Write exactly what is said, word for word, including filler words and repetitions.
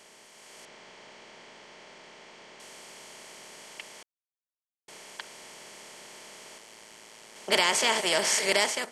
Gracias, Dios. Gracias.